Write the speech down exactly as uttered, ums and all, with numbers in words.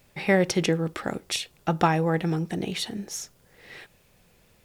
heritage a reproach, a byword among the nations.